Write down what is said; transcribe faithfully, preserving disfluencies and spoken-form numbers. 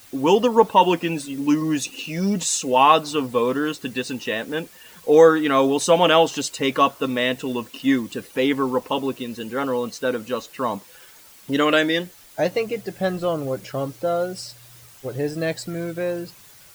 will the Republicans lose huge swaths of voters to disenchantment? Or, you know, will someone else just take up the mantle of Q to favor Republicans in general instead of just Trump? You know what I mean? I think it depends on what Trump does, what his next move is.